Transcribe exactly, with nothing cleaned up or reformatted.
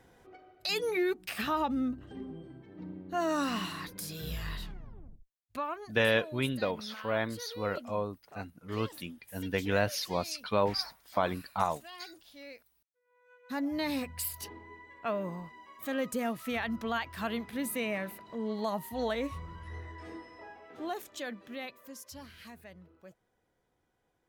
In you come. Ah, oh, dear. The windows frames were old and rotting, and the glass was close to falling out. Thank you. And next. Oh, Philadelphia and blackcurrant preserve. Lovely. Lift your breakfast to heaven with